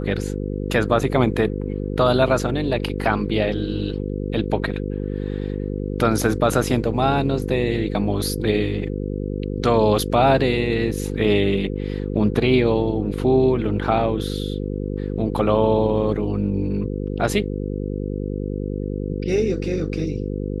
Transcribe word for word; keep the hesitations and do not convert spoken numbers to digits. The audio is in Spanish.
que es básicamente toda la razón en la que cambia el, el póker. Entonces vas haciendo manos de, digamos, de dos pares, eh, un trío, un full, un house, un color, un... así. Ok, ok, ok.